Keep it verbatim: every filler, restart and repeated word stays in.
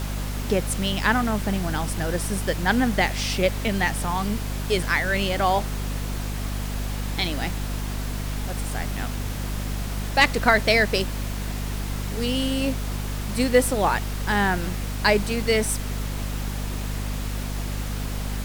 gets me. I don't know if anyone else notices that none of that shit in that song is irony at all. Anyway, that's a side note. Back to car therapy. We do this a lot. Um, I do this